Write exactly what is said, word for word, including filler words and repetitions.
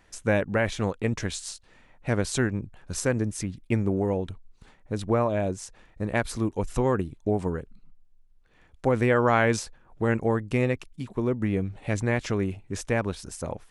that rational interests have a certain ascendancy in the world, as well as an absolute authority over it. For they arise where an organic equilibrium has naturally established itself.